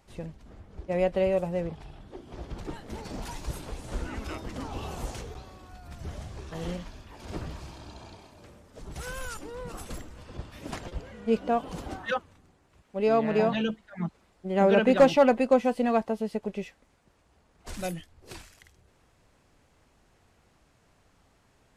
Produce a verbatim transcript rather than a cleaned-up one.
Que había traído las débiles. Listo. Murió, murió. Lo, lo, lo pico yo, lo pico yo, así no gastas ese cuchillo. Dale.